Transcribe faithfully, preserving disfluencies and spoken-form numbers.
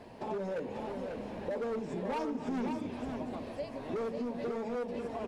But there is one thing where you go ahead